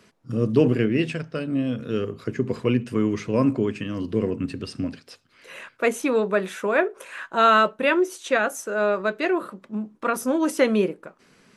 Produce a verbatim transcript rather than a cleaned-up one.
Добрый вечер, Таня. Э, Хочу похвалить твою вышиванку, очень она здорово на тебя смотрится. Спасибо большое. А, прямо сейчас, э, во-первых, м, проснулась Америка.